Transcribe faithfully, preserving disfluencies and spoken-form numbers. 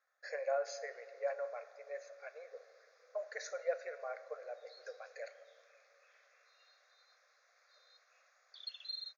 general Severiano Martínez Anido, aunque solía firmar con el apellido materno.